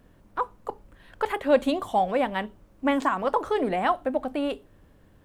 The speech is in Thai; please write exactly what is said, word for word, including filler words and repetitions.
เอ้าก็ก็ถ้าเธอทิ้งของไว้อย่างนั้นแมงสาบมันก็ต้องขึ้นอยู่แล้วเป็นปกติ